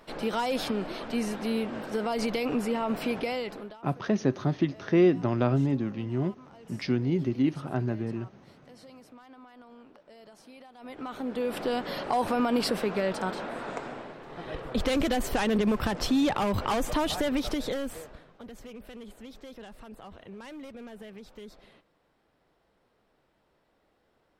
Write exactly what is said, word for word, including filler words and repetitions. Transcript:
die Reichen, die, die, weil sie denken, sie haben viel Geld. Après s'être infiltré dans l'armée de l'Union, Johnny délivre Annabelle. Deswegen ist meine Meinung, dass jeder da mitmachen dürfte, auch wenn man nicht so viel Geld hat. Ich denke, dass für eine Demokratie auch Austausch sehr wichtig ist. Und deswegen finde ich es wichtig oder fand es auch in meinem Leben immer sehr wichtig,